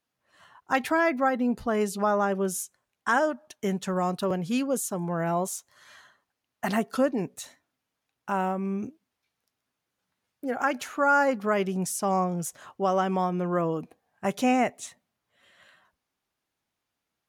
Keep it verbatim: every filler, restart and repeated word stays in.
I tried writing plays while I was out in Toronto and he was somewhere else, and I couldn't. Um, you know, I tried writing songs while I'm on the road. I can't.